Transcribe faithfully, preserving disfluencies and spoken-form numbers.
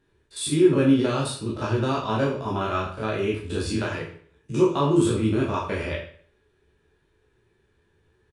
سیڑ بنی یاس متحدہ عرب امارات کا ایک جزیرہ ہے جو ابوظبی میں واقع ہے۔